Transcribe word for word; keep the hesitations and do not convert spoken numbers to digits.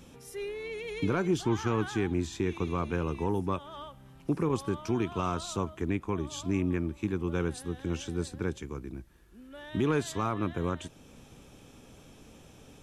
Dragi slušaoci emisije Ko dva bela goluba, upravo ste čuli glas Sofke Nikolić, snimljen hiljadu devetsto šezdeset treće. godine. Bila je slavna pevačica